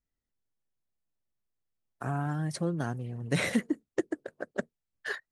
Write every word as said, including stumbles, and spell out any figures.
아, 저는 안 해요. 근데